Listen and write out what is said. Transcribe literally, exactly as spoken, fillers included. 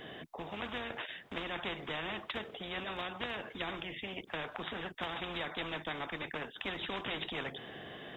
කොහොමද මේ රටේ දැනට තියෙනවද යම්කිසි කුසලතාවයක් එහෙම නැත්නම් අපි මේක ස්කිල් ෂෝටේජ් කියලා